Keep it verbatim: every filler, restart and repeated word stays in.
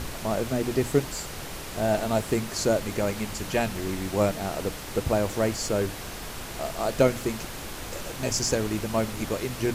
might have made a difference. Uh, and I think certainly going into January we weren't out of the, the playoff race, so uh, I don't think necessarily the moment he got injured